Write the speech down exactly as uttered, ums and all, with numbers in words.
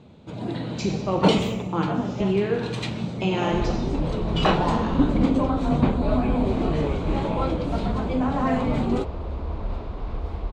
to focus on fear and lack.